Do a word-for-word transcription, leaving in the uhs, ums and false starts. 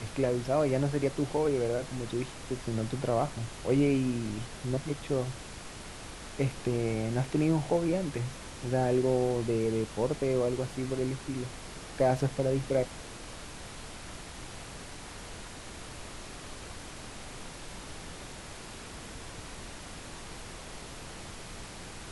esclavizado, ya no sería tu hobby, ¿verdad? Como tú dijiste, sino tu trabajo. Oye, ¿y no has hecho, este, no has tenido un hobby antes? O sea, algo de deporte o algo así por el estilo. ¿Qué haces para distraer?